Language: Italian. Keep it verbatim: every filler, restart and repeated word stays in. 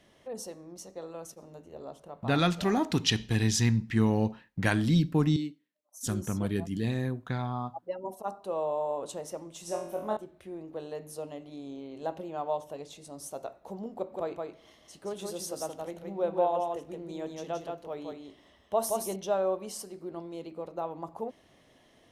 Poi se- mi sa che allora siamo andati dall'altra parte. Dall'altro lato c'è per esempio Gallipoli, Sì, Santa sì, Maria di Leuca. abbiamo fatto, cioè siamo- ci siamo fermati più in quelle zone lì la prima volta che ci sono stata. Comunque poi, poi siccome ci sono stata altre due volte, quindi ho girato poi posti che già avevo visto di cui non mi ricordavo, ma comunque